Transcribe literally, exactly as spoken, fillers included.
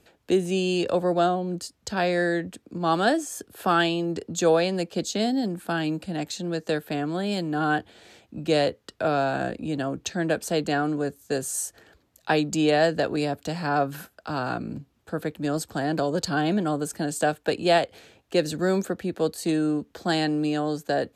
busy, overwhelmed, tired mamas find joy in the kitchen and find connection with their family and not get, uh, you know, turned upside down with this idea that we have to have um, perfect meals planned all the time and all this kind of stuff, but yet gives room for people to plan meals that